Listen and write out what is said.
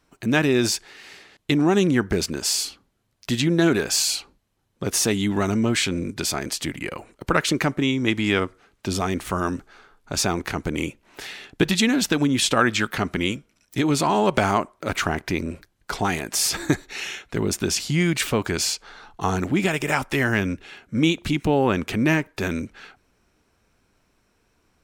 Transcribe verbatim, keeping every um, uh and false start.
And that is, in running your business, did you notice, let's say you run a motion design studio, a production company, maybe a design firm, a sound company. But did you notice that when you started your company, it was all about attracting clients? There was this huge focus on, we got to get out there and meet people and connect and